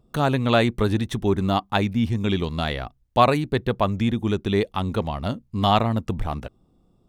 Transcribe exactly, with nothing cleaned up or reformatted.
കാലങ്ങളായി പ്രചരിച്ചു പോരുന്ന ഐതിഹ്യങ്ങളിലൊന്നായ പറയിപെറ്റ പന്തിരുകുലത്തിലെ അംഗമാണ് നാറാണത്ത് ഭ്രാന്തൻ